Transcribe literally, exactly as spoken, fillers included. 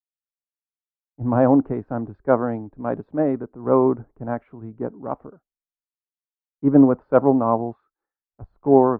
In my own case, I'm discovering to my dismay that the road can actually get rougher. Even with several novels, a score of